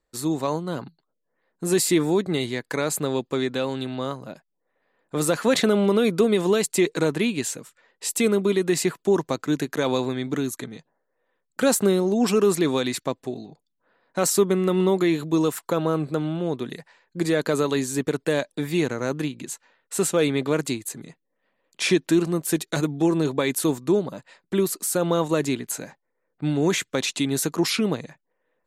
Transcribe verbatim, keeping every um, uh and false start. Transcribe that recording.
зу волнам. За сегодня я красного повидал немало. В захваченном мной доме власти Родригесов стены были до сих пор покрыты кровавыми брызгами. Красные лужи разливались по полу. Особенно много их было в командном модуле, где оказалась заперта Вера Родригес со своими гвардейцами. четырнадцать отборных бойцов дома плюс сама владелица. Мощь почти несокрушимая.